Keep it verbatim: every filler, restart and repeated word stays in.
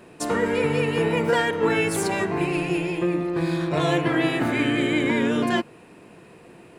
Spring that waits to be unrevealed.